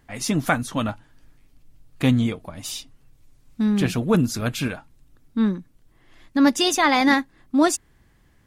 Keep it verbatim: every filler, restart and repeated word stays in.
百姓犯错呢，跟你有关系。嗯，这是问责制啊。嗯，那么接下来呢，摩西